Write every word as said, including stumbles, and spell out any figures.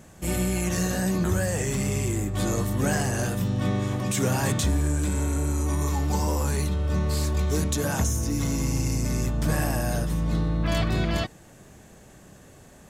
Eating grapes of wrath, try to avoid the dusty path.